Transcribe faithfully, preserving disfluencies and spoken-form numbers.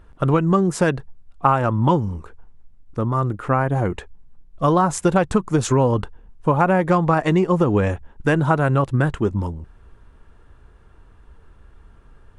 And when Mung said, "I am Mung," the man cried out, "Alas that I took this road, for had I gone by any other way, then had I not met with Mung."